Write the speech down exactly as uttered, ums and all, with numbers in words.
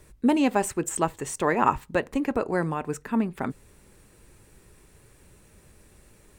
Many of us would slough this story off, but think about where Maud was coming from.